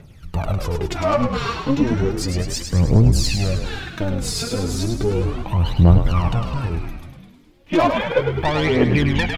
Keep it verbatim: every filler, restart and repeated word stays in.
beantwortet haben. Und ihr hört sie jetzt bei uns hier ganz äh, simpel auch mal dabei. Ja, bei dem letzten